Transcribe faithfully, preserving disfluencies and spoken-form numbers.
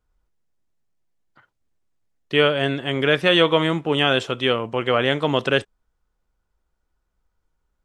Tío, en, en Grecia yo comí un puñado de eso, tío, porque valían como tres.